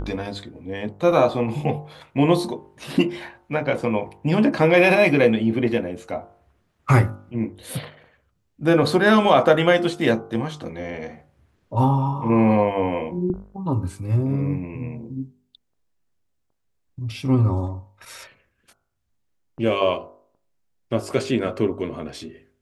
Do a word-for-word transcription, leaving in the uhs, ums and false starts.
てないですけどね。ただ、その、ものすごい、なんかその、日本じゃ考えられないぐらいのインフレじゃないですか。はい。うん。でも、それはもう当たり前としてやってましたね。うああ、ん。うそうなんですね。ん。面白いな。いやー、懐かしいな、トルコの話。